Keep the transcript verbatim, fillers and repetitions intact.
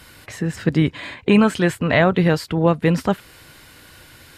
Fordi Enhedslisten er jo det her store venstre